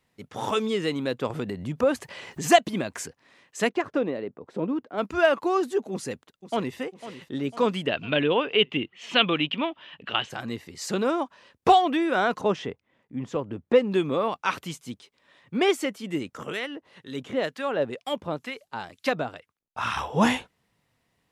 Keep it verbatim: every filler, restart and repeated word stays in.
les premiers animateurs vedettes du poste, Zapimax. Ça cartonnait à l'époque, sans doute, un peu à cause du concept. En effet, les candidats malheureux étaient symboliquement, grâce à un effet sonore, pendus à un crochet. Une sorte de peine de mort artistique. Mais cette idée cruelle, les créateurs l'avaient empruntée à un cabaret. Ah ouais ?